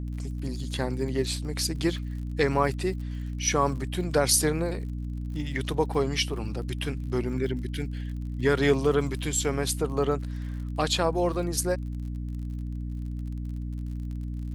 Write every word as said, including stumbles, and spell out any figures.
teknik bilgi, kendini geliştirmek ise gir. M I T şu an bütün derslerini YouTube'a koymuş durumda. Bütün bölümlerin, bütün yarı yılların, bütün sömestrların. Aç abi, oradan izle.